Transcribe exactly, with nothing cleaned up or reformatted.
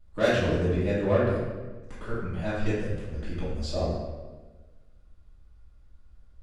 Gradually they began to argue. The curtain half hid them from the people in the sala.